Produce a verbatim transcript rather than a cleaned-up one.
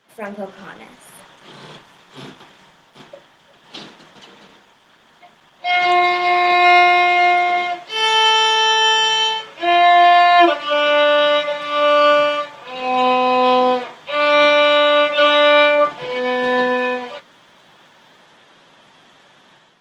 from Pocahontas.